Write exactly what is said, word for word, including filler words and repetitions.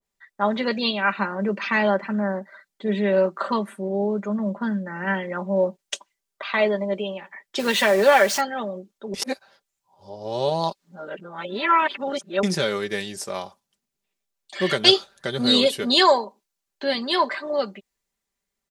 然后这个电影好像就拍了他们就是克服种种困难，然后拍的那个电影，这个事儿有点像那种哦，听起来有一点意思啊，我感觉感觉很有趣。你你有对你有看过比